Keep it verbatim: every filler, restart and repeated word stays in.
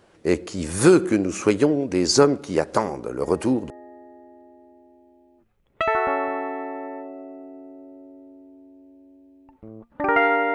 et qui veut que nous soyons des hommes qui attendent le retour de